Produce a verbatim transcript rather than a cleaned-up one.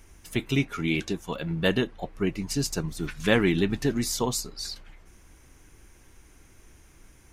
Specifically created for embedded operating systems with very limited resources.